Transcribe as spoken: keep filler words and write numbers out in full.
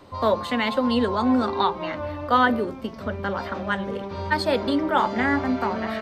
ตกใช่ไหมช่วงนี้หรือว่าเหงื่อออกเนี่ยก็อยู่ติดทนตลอดทั้งวันเลยมาเชดดิ้งกรอบหน้ากันต่อนะคะ